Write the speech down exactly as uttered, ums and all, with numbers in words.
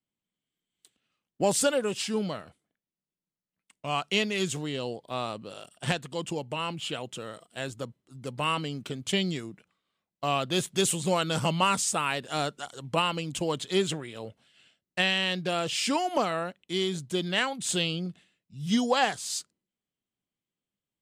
Well, Senator Schumer uh, in Israel uh, had to go to a bomb shelter as the the bombing continued. Uh, this this was on the Hamas side, uh, bombing towards Israel. And uh, Schumer is denouncing U S